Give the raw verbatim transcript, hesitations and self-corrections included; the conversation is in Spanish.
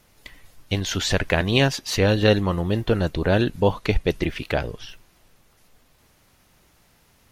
En sus cercanías se halla el monumento natural Bosques Petrificados.